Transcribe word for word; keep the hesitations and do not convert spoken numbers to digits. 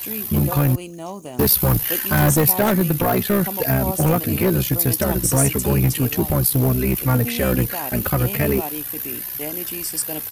street, you don't really know them. This one, uh, they started the brighter, um, O'Loughlin Gill, I should say, started the brighter, going into a two points to one lead from Alex Sheridan and Conor Kelly. The energy is just going to